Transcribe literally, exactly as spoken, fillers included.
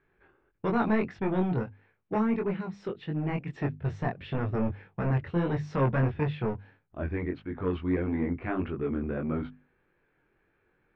Well, that makes me wonder, why do we have such a negative perception of them when they're clearly so beneficial? I think it's because we only encounter them in their most